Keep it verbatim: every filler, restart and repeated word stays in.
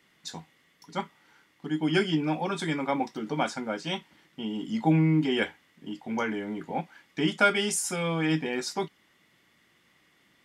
그쵸? 그죠? 그리고 여기 있는 오른쪽에 있는 과목들도 마찬가지 이 이공 계열 이 공부할 내용이고 데이터베이스에 대해서도